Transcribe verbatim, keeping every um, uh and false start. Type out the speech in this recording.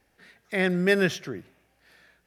and ministry.